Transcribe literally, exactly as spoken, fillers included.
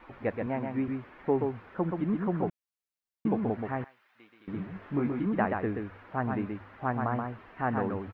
gạch ngang duy phone không chín không một một một hai mười chín Đại Từ Hoàng Liệt Hoàng Mai Hà Nội.